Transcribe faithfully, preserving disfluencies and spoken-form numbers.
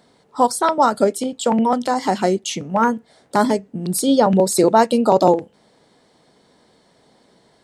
學生話佢知眾安街係喺荃灣，但係唔知有冇小巴經嗰度